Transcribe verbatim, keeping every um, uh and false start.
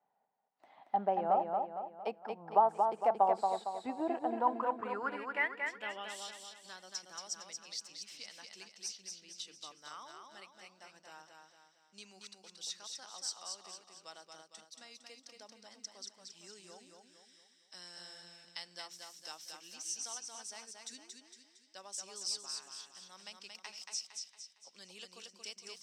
En bij jou? En bij jou? Ik, ik, was, was, ik heb als, als puber een donkere periode gekend. Dat was nadat het gedaan was met mijn eerste liefje. En dat klinkt misschien een beetje banaal, maar ik denk dat je dat niet mocht onderschatten als ouder. Wat dat, dat doet met je kind op dat moment. Ik was ook nog heel jong. Uh, en dat, dat, dat verlies, zal ik maar zeggen, toen, dat was heel zwaar. En dan ben ik echt op een hele korte tijd heel